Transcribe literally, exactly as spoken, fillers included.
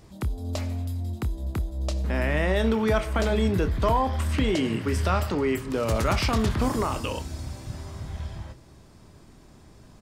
And we are finally in the top three. We start with the Russian Tornado.